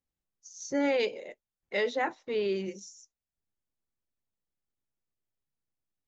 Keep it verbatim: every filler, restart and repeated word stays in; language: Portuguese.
Sei, eu já fiz.